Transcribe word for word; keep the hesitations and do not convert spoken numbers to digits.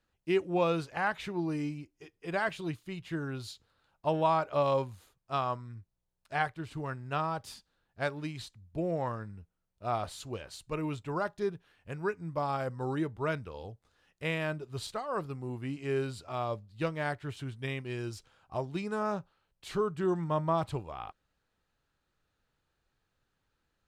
it was actually, it, it actually features a lot of um, actors who are not at least born uh, Swiss. But it was directed and written by Maria Brendel. And the star of the movie is a young actress whose name is Alina Turdur Mamatova.